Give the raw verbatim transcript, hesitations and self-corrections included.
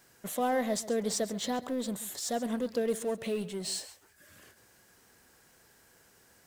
Fire has thirty-seven chapters and seven hundred thirty-four pages.